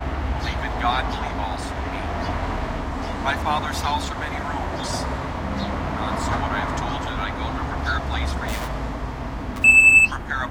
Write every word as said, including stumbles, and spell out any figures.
Believe in God, believe also in me. In my Father's house are many rooms. Not so what I have told you, that I go to prepare a place for you. Prepare a